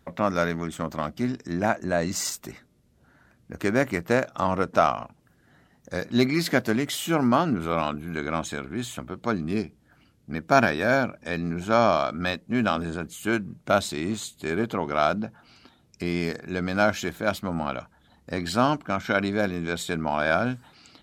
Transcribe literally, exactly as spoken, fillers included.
Au temps de la Révolution tranquille, la laïcité. Le Québec était en retard. Euh, L'Église catholique, sûrement, nous a rendu de grands services, on ne peut pas le nier. Mais par ailleurs, elle nous a maintenus dans des attitudes passéistes et rétrogrades, et le ménage s'est fait à ce moment-là. Exemple, quand je suis arrivé à l'Université de Montréal,